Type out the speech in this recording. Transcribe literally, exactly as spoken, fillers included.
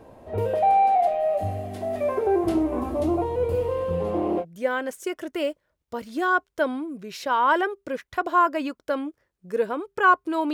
उद्यानस्य कृते पर्याप्तं विशालं पृष्ठभागयुक्तं गृहं प्राप्नोमि।